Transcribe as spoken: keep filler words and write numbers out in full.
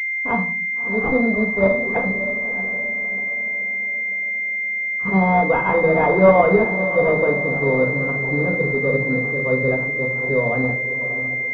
Ah, Eh, gua- allora io, io aspetterei qualche giorno, un attimino per vedere come si evolve la situazione.